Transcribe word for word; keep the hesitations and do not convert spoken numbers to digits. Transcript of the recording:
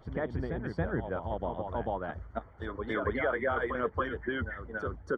catching it in the center of, of, of, of all that. You know, you got a guy, you know, playing at Duke, you know, took